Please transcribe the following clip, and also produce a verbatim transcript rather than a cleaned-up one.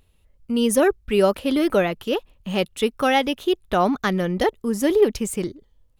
নিজৰ প্ৰিয় খেলুৱৈগৰাকীয়ে হেট্ৰিক কৰা দেখি টম আনন্দত উজলি উঠিছিল